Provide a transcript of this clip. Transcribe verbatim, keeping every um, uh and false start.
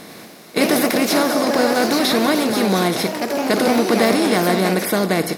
Это закричал, хлопая в ладоши, маленький мальчик, которому подарили оловянных солдатиков.